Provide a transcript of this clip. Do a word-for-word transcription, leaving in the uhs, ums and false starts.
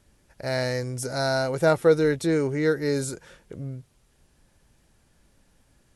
And uh, without further ado, here is